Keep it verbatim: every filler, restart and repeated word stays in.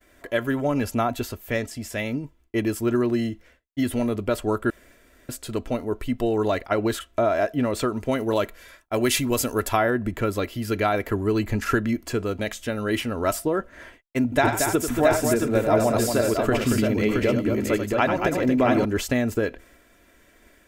everyone is not just a fancy saying. It is literally, he is one of the best workers, to the point where people were like, I wish, uh, at, you know, a certain point where like, I wish he wasn't retired, because like he's a guy that could really contribute to the next generation of wrestler. And that's, that's the precedent that I want to set with Christian being in A E W. It's like, I don't think anybody understands that